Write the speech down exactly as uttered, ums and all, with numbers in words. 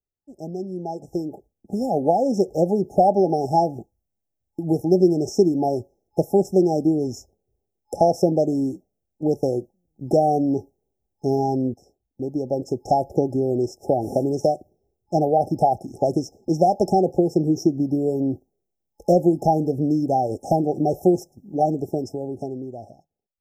And then you might think, yeah, why is it every problem I have with living in a city, my the first thing I do is call somebody with a gun and maybe a bunch of tactical gear in his trunk? I mean, is that, and a walkie-talkie, like, is, is that the kind of person who should be doing every kind of need I handle, my first line of defense for every kind of need I have?